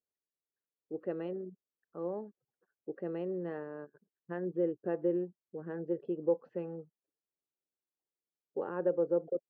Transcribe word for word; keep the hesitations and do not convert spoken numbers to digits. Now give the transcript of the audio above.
وكمان آه، وكمان هانزل بادل وهانزل kick boxing وقاعدة باضبّط